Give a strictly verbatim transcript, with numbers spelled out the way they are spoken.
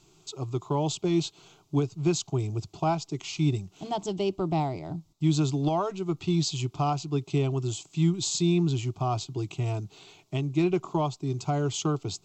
of the crawl space with visqueen, with plastic sheeting. And that's a vapor barrier. Use as large of a piece as you possibly can with as few seams as you possibly can and get it across the entire surface.